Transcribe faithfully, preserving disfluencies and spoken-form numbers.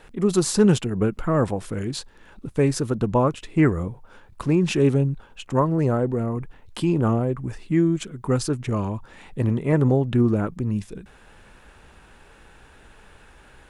It was a sinister but powerful face, the face of a debauched hero, clean-shaven, strongly eyebrowed, keen-eyed, with huge, aggressive jaw, and an animal dewlap beneath it.